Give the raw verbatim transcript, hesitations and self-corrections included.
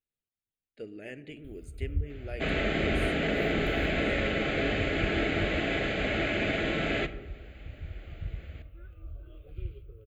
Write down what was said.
The landing was dimly lighted.